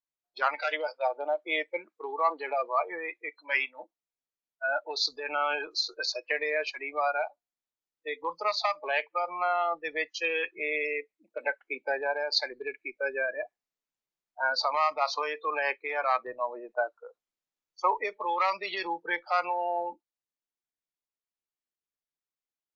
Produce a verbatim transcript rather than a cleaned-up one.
ਜਾਣਕਾਰੀ ਵਾਸਤੇ ਦੱਸ ਦੇਣਾ ਵੀ ਇਹ ਪ੍ਰੋਗਰਾਮ ਜਿਹੜਾ ਵਾ ਇਹ ਇੱਕ ਮਈ ਨੂੰ ਉਸ ਦਿਨ ਸੈਟਰਡੇ ਆ, ਸ਼ਨੀਵਾਰ ਆ, ਤੇ ਗੁਰਦੁਆਰਾ ਸਾਹਿਬ ਬਲੈਕਬਰਨ ਦੇ ਵਿੱਚ ਇਹ ਕੰਡਕਟ ਕੀਤਾ ਜਾ ਰਿਹਾ, ਸੈਲੀਬ੍ਰੇਟ ਕੀਤਾ ਜਾ ਰਿਹਾ। ਸਮਾਂ ਦਸ ਵਜੇ ਤੋਂ ਲੈ ਕੇ ਰਾਤ ਦੇ ਨੌ ਵਜੇ ਤੱਕ। ਸੋ ਇਹ ਪ੍ਰੋਗਰਾਮ ਦੀ ਜੇ ਰੂਪ ਰੇਖਾ ਨੂੰ